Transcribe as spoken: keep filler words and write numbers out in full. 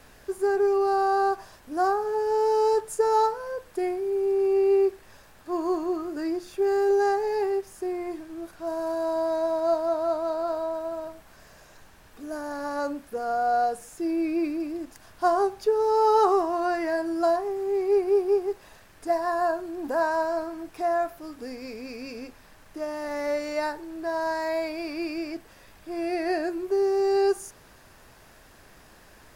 Plant the seeds of joy and light, tend them carefully day and night in this